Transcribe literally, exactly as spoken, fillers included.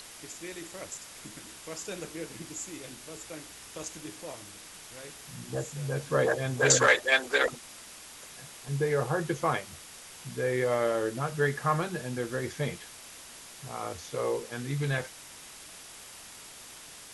It's really first. First time that we are going to see, and first time, first to be formed, right? That's, so, that's right. And that's right. And they're and they are hard to find. They are not very common, and they're very faint. Uh, so, and even after